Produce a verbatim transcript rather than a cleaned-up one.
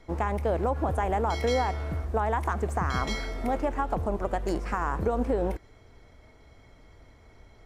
การเกิดโรคหัวใจและหลอดเลือดร้อยละสามสิบสามเมื่อเทียบเท่ากับคนปกติค่ะรวมถึง